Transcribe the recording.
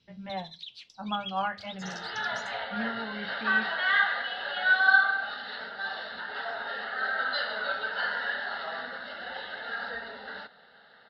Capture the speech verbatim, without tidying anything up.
men among our enemies. You will receive